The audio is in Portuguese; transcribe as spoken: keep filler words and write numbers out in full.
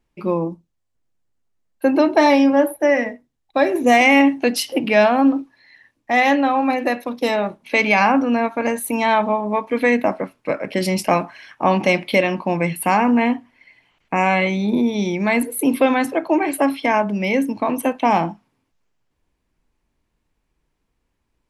Amigo, tudo bem, e você? Pois é, tô te ligando. É, não, mas é porque é feriado, né? Eu falei assim, ah, vou, vou aproveitar pra, pra- que a gente tá há um tempo querendo conversar, né? Aí, mas assim, foi mais pra conversar fiado mesmo. Como você tá?